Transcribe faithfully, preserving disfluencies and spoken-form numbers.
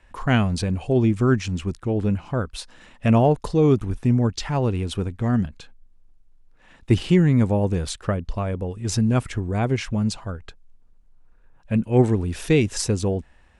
crowns, and holy virgins with golden harps, and all clothed with immortality as with a garment. The hearing of all this, cried Pliable, is enough to ravish one's heart. An overly faith, says old